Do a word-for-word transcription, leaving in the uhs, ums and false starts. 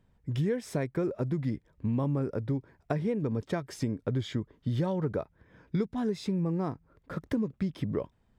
Gear cycle ꯑꯗꯨꯒꯤ ꯃꯃꯜ ꯑꯗꯨ ꯑꯍꯦꯟꯕ ꯃꯆꯥꯛꯁꯤꯡ ꯑꯗꯨꯁꯨ ꯌꯥꯎꯔꯒ ꯂꯨꯄꯥ ꯂꯤꯁꯤꯡ ꯃꯉꯥ ꯈꯛꯇꯃꯛ ꯄꯤꯈꯤꯕ꯭ꯔꯣ?